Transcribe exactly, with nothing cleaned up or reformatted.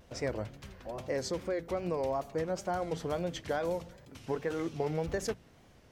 la sierra. Oh. Eso fue cuando apenas estábamos hablando en Chicago, porque el Monte se